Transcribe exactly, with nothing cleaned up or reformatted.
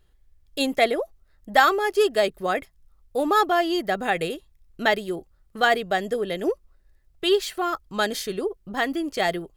ఇంతలో దామాజీ గైక్వాడ్, ఉమాబాయి దభాడే మరియు వారి బంధువులను పీష్వా మనుషులు బంధించారు.